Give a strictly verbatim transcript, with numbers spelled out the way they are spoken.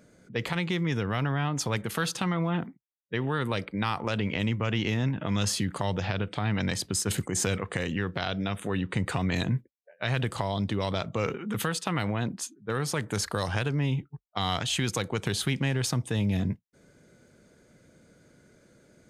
they kind of gave me the runaround. So like the first time I went, they were like not letting anybody in unless you called ahead of time. And they specifically said, okay, you're bad enough where you can come in. I had to call and do all that. But the first time I went, there was like this girl ahead of me. Uh, she was like with her suite mate or something. And